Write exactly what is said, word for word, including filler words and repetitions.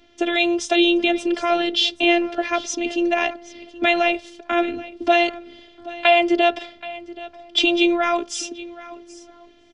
considering studying dance in college and perhaps making that my life, um, but I ended up changing routes.